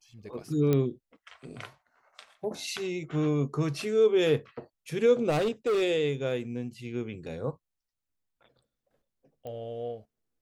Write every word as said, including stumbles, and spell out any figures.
주시면 될 것 어, 같습니다. 그 혹시 그, 그 직업에 주력 나이대가 있는 직업인가요? 어,